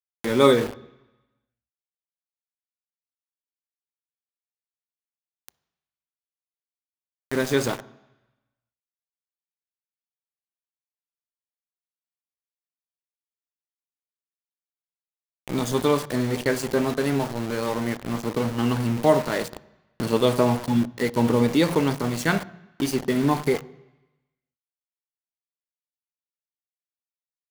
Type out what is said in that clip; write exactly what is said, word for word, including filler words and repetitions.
lo logre. Graciosa. Nosotros en el ejército no tenemos donde dormir, nosotros no nos importa eso. Nosotros estamos com- eh, comprometidos con nuestra misión y si tenemos que